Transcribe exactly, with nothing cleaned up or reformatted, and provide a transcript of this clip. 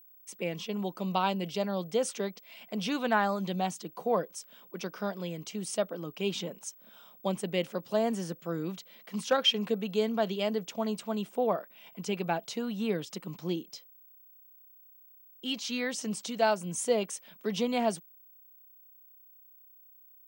Expansion will combine the General District and Juvenile and Domestic Courts, which are currently in two separate locations. Once a bid for plans is approved, construction could begin by the end of twenty twenty-four and take about two years to complete. Each year since two thousand six, Virginia has